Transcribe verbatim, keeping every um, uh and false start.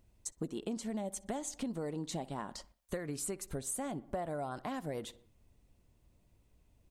with the Internet's best converting checkout. thirty-six percent better on average